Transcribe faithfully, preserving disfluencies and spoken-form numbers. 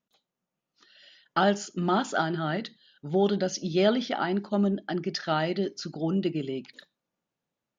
Als Maßeinheit wurde das jährliche Einkommen an Getreide zugrunde gelegt.